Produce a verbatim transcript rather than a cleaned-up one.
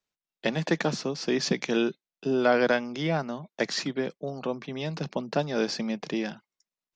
En este caso, se dice que el lagrangiano exhibe un rompimiento espontáneo de simetría.